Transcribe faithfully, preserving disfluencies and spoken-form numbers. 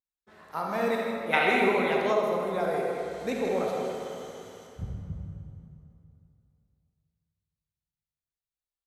a Mary y al hijo y a toda la familia de Nico Corazón.